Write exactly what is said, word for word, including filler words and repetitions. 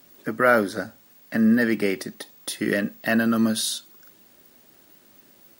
a browser and navigated to an anonymous